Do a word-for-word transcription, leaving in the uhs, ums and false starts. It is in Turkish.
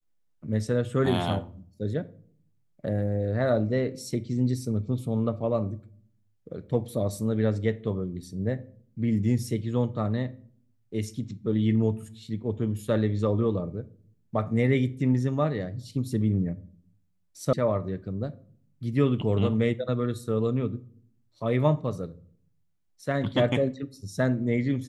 Mesela şöyle bir şey He. anlatayım kısaca. Ee, herhalde sekizinci sınıfın sonunda falandık. Böyle top sahasında biraz getto bölgesinde. Bildiğin sekiz on tane eski tip böyle yirmi otuz kişilik otobüslerle bizi alıyorlardı. Bak nereye gittiğimizin var ya hiç kimse bilmiyor. Saça vardı yakında. Gidiyorduk Hı orada hı. meydana böyle sıralanıyorduk. Hayvan pazarı. Sen kertelci misin? Sen neyci misin?